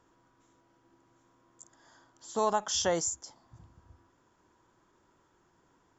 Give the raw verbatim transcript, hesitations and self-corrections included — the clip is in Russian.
сорок шесть